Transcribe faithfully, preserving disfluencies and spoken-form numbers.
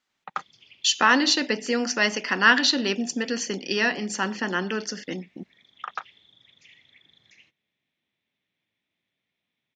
Spanische beziehungsweise kanarische Lebensmittel sind eher in San Fernando zu finden.